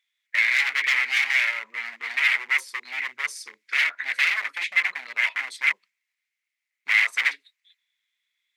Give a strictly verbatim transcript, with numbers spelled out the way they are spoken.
يعني إحنا كده عمالة بن- بنروح الباص وبنيجي الباص وبتاع، إحنا فعلا مفيش مرة كنا روحنا مواصلات مع سنة.